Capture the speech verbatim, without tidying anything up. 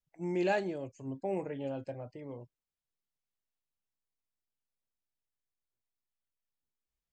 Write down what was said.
mil años, pues me pongo un riñón alternativo.